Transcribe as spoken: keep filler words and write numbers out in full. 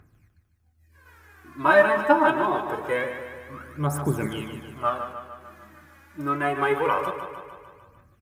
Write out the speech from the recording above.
Ma in realtà no, perché ma scusami, ma non hai mai volato?